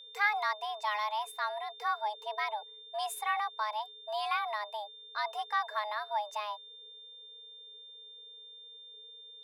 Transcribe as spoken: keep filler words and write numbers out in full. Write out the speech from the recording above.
ମିଠା ନଦୀ ଜଳରେ ସମୃଦ୍ଧ ହୋଇଥିବାରୁ ମିଶ୍ରଣ ପରେ ନୀଳ ନଦୀ ଅଧିକ ଘନ ହୋଇଯାଏ।